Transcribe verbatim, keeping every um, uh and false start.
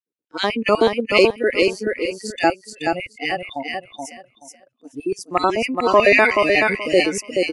I know I know paper is stuff stuff at home. He's my employer, employer, please, please.